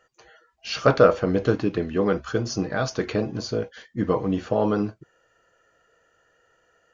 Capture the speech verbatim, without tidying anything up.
Schrötter vermittelte dem jungen Prinzen erste Kenntnisse über Uniformen.